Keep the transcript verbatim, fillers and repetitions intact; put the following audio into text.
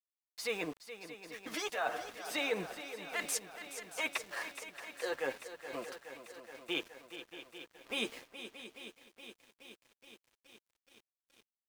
Sehen, sehen, wieder, sehen, jetzt, ich, irge, wie, wie, wie, wie, wie, wie, wie, wie, wie,